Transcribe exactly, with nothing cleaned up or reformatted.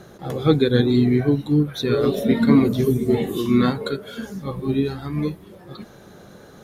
Abahagarariye ibihugu bya Afurika mu gihugu runaka bahurira hamwe